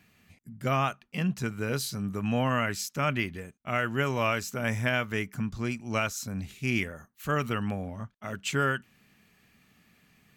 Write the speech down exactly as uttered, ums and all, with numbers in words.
got into this, and the more I studied it, I realized I have a complete lesson here. Furthermore, our church